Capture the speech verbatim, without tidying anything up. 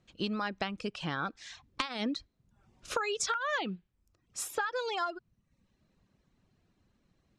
in my bank account and free time. Suddenly I